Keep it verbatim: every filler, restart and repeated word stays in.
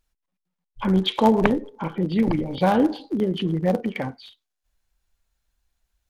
A mig coure, afegiu-hi els alls i el julivert picats.